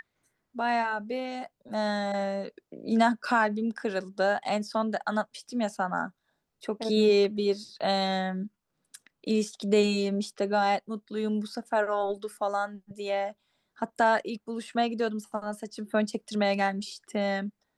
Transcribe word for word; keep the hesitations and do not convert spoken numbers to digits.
Bayağı bir e, yine kalbim kırıldı. En son da anlatmıştım ya sana. Çok Evet. iyi bir e, ilişkideyim, işte gayet mutluyum, bu sefer oldu falan diye. Hatta ilk buluşmaya gidiyordum, sana saçım fön çektirmeye gelmiştim.